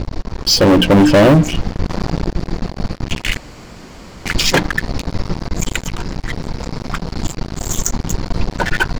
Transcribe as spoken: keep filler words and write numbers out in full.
seven twenty-five.